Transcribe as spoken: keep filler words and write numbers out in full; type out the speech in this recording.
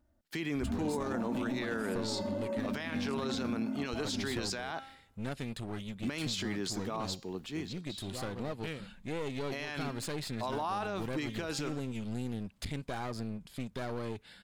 feeding the poor, and over here is evangelism, and you know this street is that. Nothing to where you get Main Street is the gospel of Jesus. You get to a certain level. Yeah, your, your conversation is a lot of because of you leaning ten thousand feet that way.